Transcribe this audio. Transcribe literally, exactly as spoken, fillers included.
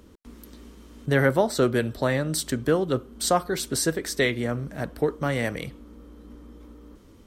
There have also been plans to build a soccer-specific stadium at Port Miami.